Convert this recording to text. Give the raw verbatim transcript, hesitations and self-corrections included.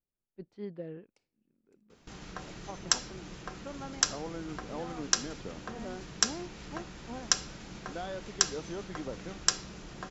betyder jag håller, jag håller nog inte med, tror jag. Nej, nej, nej. Nej, jag tycker, alltså jag tycker verkligen